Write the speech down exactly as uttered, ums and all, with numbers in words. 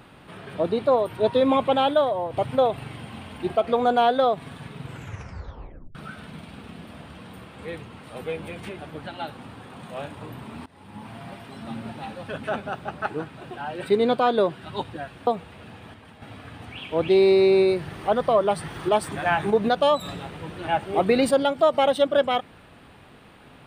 O dito, ito yung mga panalo. O, tatlo. Yung tatlong nanalo. Game. O, game, game, game. Tapulang lang. One, two. Sino natalo? Ako. O di, ano to? Last, last move na to? Mabilisan lang to para syempre para